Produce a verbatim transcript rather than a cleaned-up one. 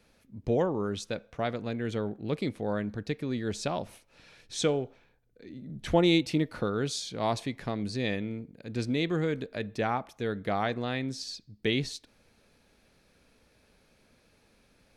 borrowers that private lenders are looking for, and particularly yourself. So twenty eighteen occurs, OSFI comes in. Does Neighborhood adapt their guidelines based